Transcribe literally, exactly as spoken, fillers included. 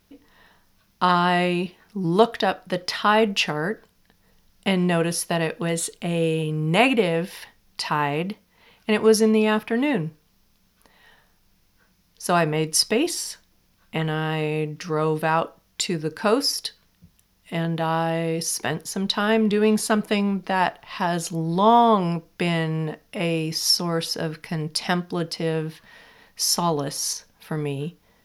I looked up the tide chart and noticed that it was a negative tide and it was in the afternoon. So I made space and I drove out to the coast and I spent some time doing something that has long been a source of contemplative solace for me,